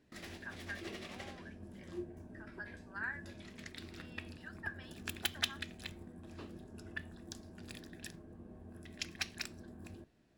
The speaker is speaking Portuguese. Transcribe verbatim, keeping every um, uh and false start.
caçadas largas, e justamente são as...